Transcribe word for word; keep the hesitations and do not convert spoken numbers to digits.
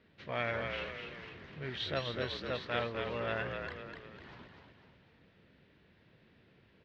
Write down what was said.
Fire. Move some of this stuff out of the way.